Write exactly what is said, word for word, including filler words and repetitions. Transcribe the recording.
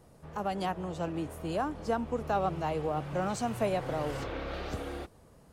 A banyar-nos al migdia ja en portàvem d'aigua, però no se'n feia prou.